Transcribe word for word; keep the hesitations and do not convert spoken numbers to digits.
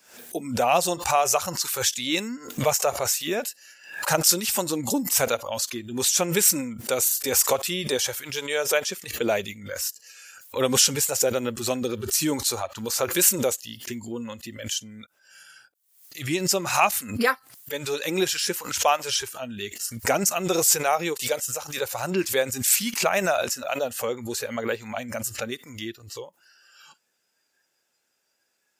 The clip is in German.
Um da so ein paar Sachen zu verstehen, was da passiert, kannst du nicht von so einem Grund-Setup ausgehen. Du musst schon wissen, dass der Scotty, der Chefingenieur, sein Schiff nicht beleidigen lässt. Oder musst schon wissen, dass er da eine besondere Beziehung zu hat. Du musst halt wissen, dass die Klingonen und die Menschen, wie in so einem Hafen, ja. wenn du ein englisches Schiff und ein spanisches Schiff anlegst, ein ganz anderes Szenario. Die ganzen Sachen, die da verhandelt werden, sind viel kleiner als in anderen Folgen, wo es ja immer gleich um einen ganzen Planeten geht und so.